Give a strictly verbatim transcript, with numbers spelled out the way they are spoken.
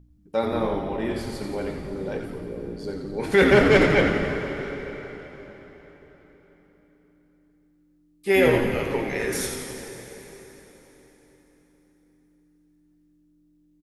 Están a morirse, se mueren con el iPhone, ¿no? O sea, como... ¿Qué onda con eso?